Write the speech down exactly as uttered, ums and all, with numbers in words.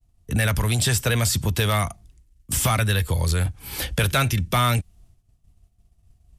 nella provincia estrema si poteva fare delle cose. Per tanti il punk